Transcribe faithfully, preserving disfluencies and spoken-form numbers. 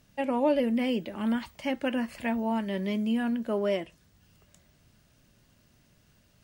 Ar ôl i'w wneud, ond ateb yr athrawon yn union gywir.